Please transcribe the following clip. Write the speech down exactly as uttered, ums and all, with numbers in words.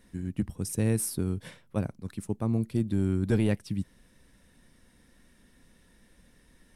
du, du process. Euh, voilà, donc il ne faut pas manquer de, de réactivité.